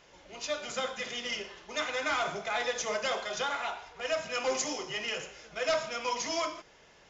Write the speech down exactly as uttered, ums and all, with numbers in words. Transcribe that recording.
ونشدوا وزاره الداخليه، ونحن نعرفوا كعائلات شهداء وكجرحى ملفنا موجود يا ناس، ملفنا موجود.